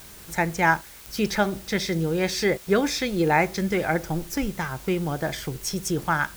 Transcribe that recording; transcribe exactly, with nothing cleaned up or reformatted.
参加。据称，这是纽约市有史以来针对儿童最大规模的暑期计划。